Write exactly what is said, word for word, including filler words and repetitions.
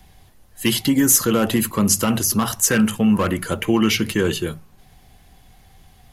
Wichtiges relativ konstantes Machtzentrum war die katholische Kirche.